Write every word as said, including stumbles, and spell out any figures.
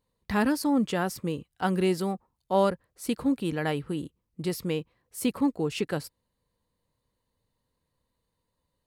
اٹھارہ سو انچاس میں انگریزوں اور سکھوں کی لڑائی ہوئی جس میں سکھوں کو شکست